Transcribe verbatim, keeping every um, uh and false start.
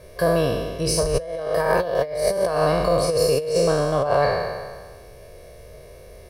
camí i se li veia el cap i la cresta talment com si estiguéssim en una barraca.